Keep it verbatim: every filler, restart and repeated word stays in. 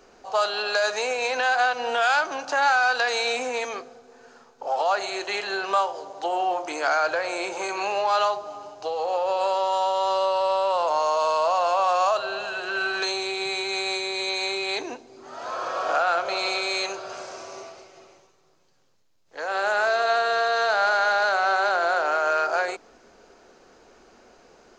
الذين أنعمت عليهم غير المغضوب عليهم ولا الضالين آمين.